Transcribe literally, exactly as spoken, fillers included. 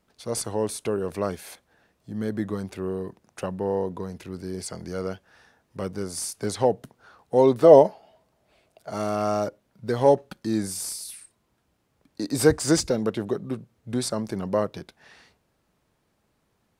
So that's the whole story of life. You may be going through trouble, going through this and the other, but there's, there's hope. Although uh, the hope is, is existent, but you've got to do something about it.